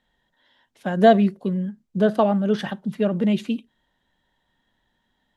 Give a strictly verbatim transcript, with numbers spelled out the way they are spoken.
فده بيكون ده طبعًا ما لوش تحكُّم فيه ربنا يشفيه.